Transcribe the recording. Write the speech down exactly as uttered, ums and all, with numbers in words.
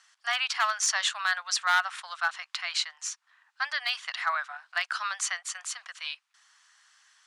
Lady Talon's social manner was rather full of affectations. Underneath it, however, lay common sense and sympathy.